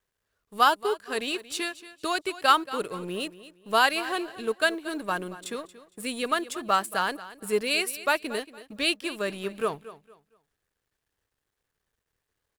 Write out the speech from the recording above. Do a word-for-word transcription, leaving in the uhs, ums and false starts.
واقعُک حریف چھِ توتہِ کم پُر اُمید، واریٛاہَن لوٗکَن ہُنٛد ونُن چھُ زِ یِمَن چھُ باسان زِ ریس پَکہِ نہٕ بیٚکہِ ؤرۍ یہِ برٛونٛہہ۔